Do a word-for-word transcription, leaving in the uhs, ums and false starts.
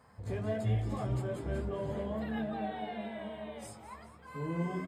que de mi mal de perdones.